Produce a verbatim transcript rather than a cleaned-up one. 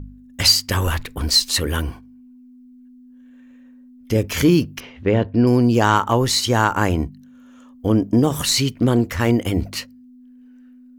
Es dauert uns zu lang. Der Krieg währt nun Jahr aus, Jahr ein, und noch sieht man kein End.